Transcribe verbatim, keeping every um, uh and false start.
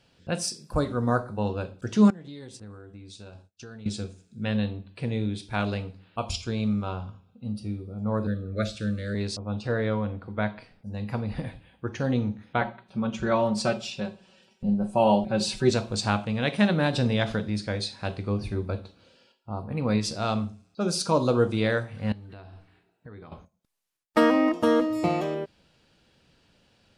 That's quite remarkable that for two hundred years there were these uh, journeys of men in canoes paddling upstream uh, into uh, northern and western areas of Ontario and Quebec, and then coming, returning back to Montreal and such uh, in the fall as freeze-up was happening. And I can't imagine the effort these guys had to go through. But um, anyways, um, so this is called La Rivière, and uh, here we go.